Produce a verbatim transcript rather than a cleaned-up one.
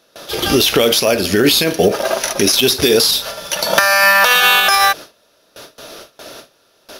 The Scruggs slide is very simple. It's just this.